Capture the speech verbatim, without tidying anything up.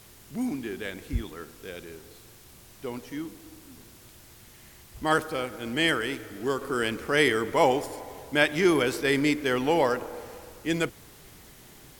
Wounded and healer, that is. Don't you? Martha and Mary, worker and prayer, both met you as they meet their Lord in the